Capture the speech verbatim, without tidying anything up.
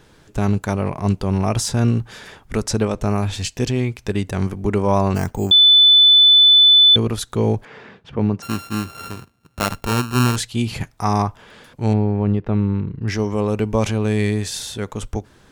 Kapitán Karl Anton Larsen v roce devatenáct set čtyři, který tam vybudoval nějakou obrovskou s pomocí pár kolegů norských a o, oni tam žo velrybařili s, jako spok-